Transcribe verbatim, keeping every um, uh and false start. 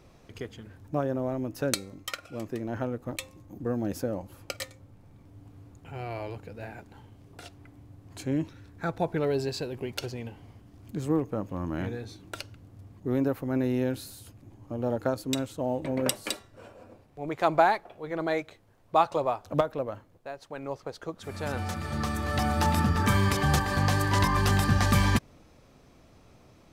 The kitchen. No, you know what, I'm going to tell you one thing, and I had to burn myself. Oh, look at that. See? How popular is this at the Greek Cuisine? It's really popular, man. It is. We've been there for many years. A lot of customers, all, always. When we come back, we're going to make baklava. A baklava. That's when Northwest Cooks returns.